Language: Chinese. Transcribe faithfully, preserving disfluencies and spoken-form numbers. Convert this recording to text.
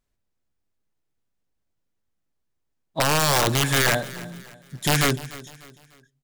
哦，就是就是